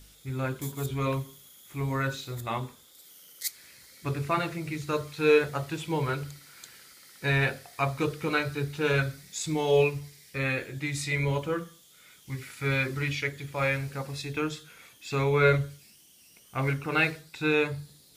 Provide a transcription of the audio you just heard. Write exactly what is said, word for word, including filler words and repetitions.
Here I took as well fluorescent lamp. But the funny thing is that uh, at this moment uh, I've got connected a small uh, D C motor with uh, bridge rectifier and capacitors. So uh, I will connect uh,